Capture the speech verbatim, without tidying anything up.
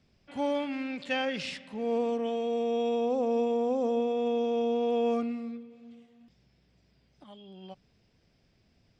تشكرون. الله